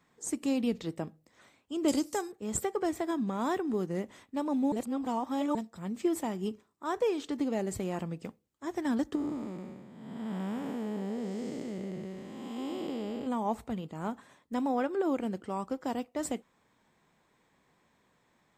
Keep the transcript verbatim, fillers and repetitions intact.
Circadian rhythm. இந்த ரித்தம் எசக பெசக மாறும்போது நம்ம மூளை நம்ம ஆகாரம் கன்ஃபியூஸ் ஆகி அதை இஷ்டத்துக்கு வேலை செய்ய ஆரம்பிக்கும். அதனால தூ ஆஃப் பண்ணிட்டா நம்ம உடம்புல ஓடுற அந்த கிளாக்கு கரெக்டா செட்